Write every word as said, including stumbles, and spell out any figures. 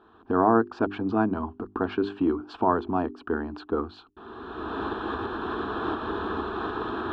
There are exceptions, I know, but precious few as far as my experience goes.